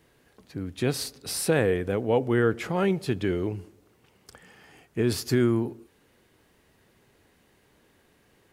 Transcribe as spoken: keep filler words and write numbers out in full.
to just say that what we're trying to do is to